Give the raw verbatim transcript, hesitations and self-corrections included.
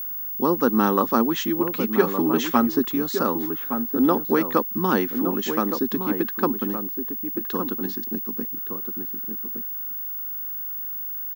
Well then, my love, I wish you would well, keep your foolish fancy to yourself, and not wake up my foolish fancy to keep it company, retorted Missus Nickleby.